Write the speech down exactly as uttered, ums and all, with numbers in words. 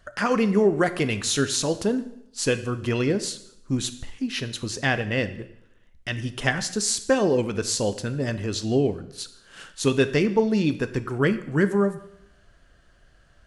"Out in your reckoning, Sir Sultan," said Virgilius, whose patience was at an end, and he cast a spell over the Sultan and his lords, so that they believed that the great river of